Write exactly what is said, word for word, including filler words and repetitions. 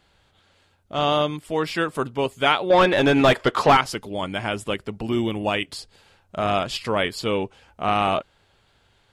um, four shirt for both that one and then like the classic one that has like the blue and white uh, stripe. So uh,